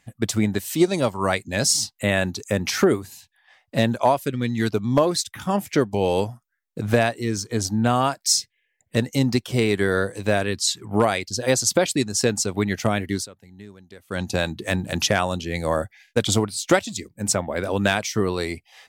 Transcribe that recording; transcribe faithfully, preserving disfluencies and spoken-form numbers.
between the feeling of rightness and and truth. And often when you're the most comfortable, that is is not an indicator that it's right. I guess especially in the sense of when you're trying to do something new and different and and and challenging, or that just sort of stretches you in some way, that will naturally